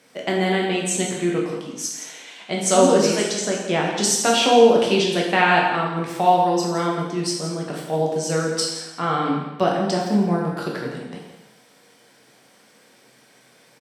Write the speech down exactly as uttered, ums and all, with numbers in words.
And then I made snickerdoodle cookies. And so oh, it was like just like, yeah, just special occasions like that. Um, when fall rolls around, I'll do some like a fall dessert. Um, but I'm definitely more of a cooker than